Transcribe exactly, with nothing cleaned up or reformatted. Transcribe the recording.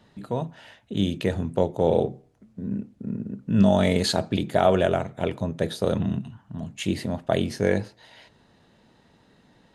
y que es un poco, mm, no es aplicable a la- al contexto de mu- muchísimos países.